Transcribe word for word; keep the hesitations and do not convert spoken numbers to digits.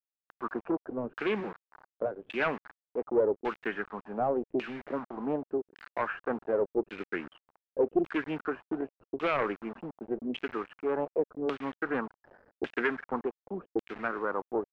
Porque aquilo que nós queremos para a região é que o aeroporto seja funcional e seja um complemento aos restantes aeroportos do país. Aquilo que as infraestruturas de Portugal e que, enfim, os administradores querem é que nós não sabemos. Nós sabemos quanto é que custa tornar o aeroporto